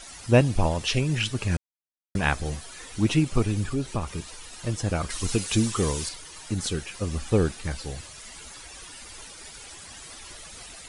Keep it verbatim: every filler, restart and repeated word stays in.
Then Paul changed the candy for an apple, which he put into his pocket, and set out with the two girls in search of the third castle.